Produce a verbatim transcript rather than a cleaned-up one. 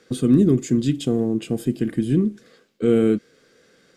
insomnie, donc tu me dis que tu en, tu en fais quelques-unes. Euh,